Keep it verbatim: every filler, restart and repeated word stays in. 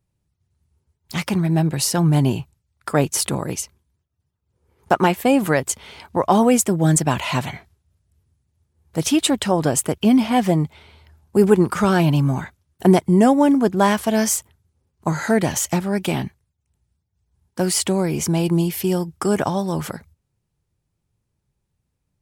I can remember so many great stories. But my favorites were always the ones about heaven. The teacher told us that in heaven, we wouldn't cry anymore, and that no one would laugh at us or hurt us ever again. Those stories made me feel good all over.